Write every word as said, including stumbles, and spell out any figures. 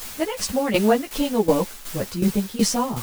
The next morning when the king awoke, what do you think he saw?